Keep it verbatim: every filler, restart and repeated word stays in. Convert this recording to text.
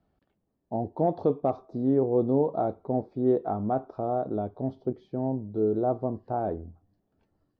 En contrepartie, Renault a confié à Matra la construction de l'Avantime.